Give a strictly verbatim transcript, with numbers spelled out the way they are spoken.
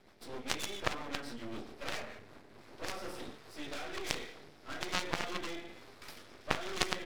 So many components used, correct? Processing. See the aggregate. Aggregate what you did? What you did?